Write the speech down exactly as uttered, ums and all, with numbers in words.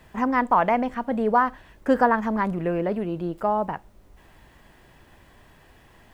ทำงานต่อได้ไหมคะพอดีว่าคือกำลังทำงานอยู่เลยแล้วอยู่ดีๆก็แบบ